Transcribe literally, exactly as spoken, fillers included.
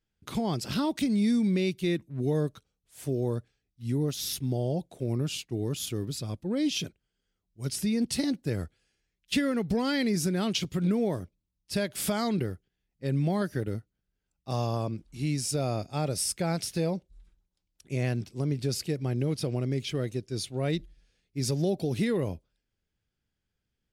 Cons, how can you make it work for your small corner store service operation? What's the intent there? Kieran O'Brien, he's an entrepreneur, tech founder, and marketer. Um, he's uh, out of Scottsdale. And let me just get my notes. I want to make sure I get this right. He's a local hero.